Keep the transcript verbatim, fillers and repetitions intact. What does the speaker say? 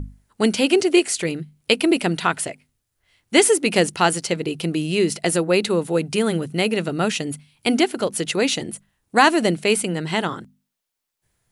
When taken to the extreme, it can become toxic. This is because positivity can be used as a way to avoid dealing with negative emotions in difficult situations, rather than facing them head-on.